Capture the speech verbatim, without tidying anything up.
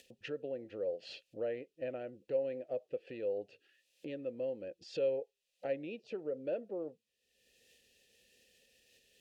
dribbling drills, right? And I'm going up the field in the moment. So I need to remember